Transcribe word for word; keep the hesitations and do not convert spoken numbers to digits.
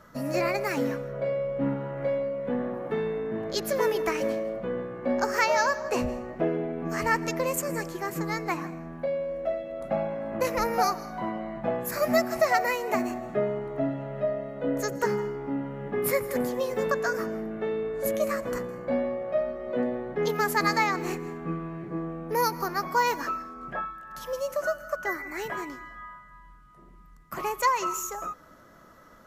信じられないよ。いつもみたいに「おはよう」って笑ってくれそうな気がするんだよ。でももうそんなことはないんだね。ずっとずっと君のことが好きだった。今更だよね。もうこの声が君に届くことはないのに、これじゃあ一緒。